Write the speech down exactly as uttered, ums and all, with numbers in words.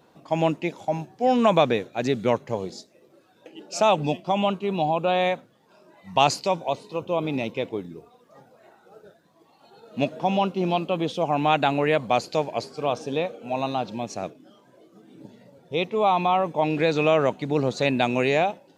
মুখ্যমন্ত্ৰী সম্পূৰ্ণভাৱে আজি ব্যৰ্থ হৈছে। চাওক, মুখ্যমন্ত্ৰী মহোদয়ে বাস্তৱ অস্ত্ৰটো আমি নাইকিয়া কৰি দিলোঁ। মুখ্যমন্ত্ৰী হিমন্ত বিশ্ব শৰ্মা ডাঙৰীয়া বাস্তৱ অস্ত্ৰ আছিলে মৌলানা আজমল চাহাব। সেইটো আমাৰ কংগ্ৰেছ দলৰ ৰকিবুল হুছেইন ডাঙৰীয়া